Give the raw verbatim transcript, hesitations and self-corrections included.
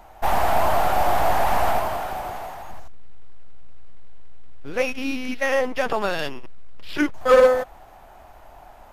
Ladies and gentlemen, Super